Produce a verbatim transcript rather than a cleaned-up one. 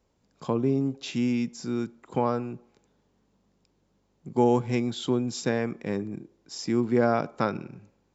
Colin Qi Zhe Quan Goh Heng Soon Sam and Sylvia Tan